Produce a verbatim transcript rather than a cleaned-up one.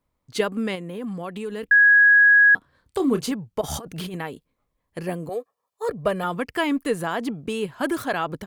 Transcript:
جب میں نے ماڈیولر تو مجھے بہت گھن آئی۔ رنگوں اور بناوٹ کا امتزاج بے حد خراب تھا۔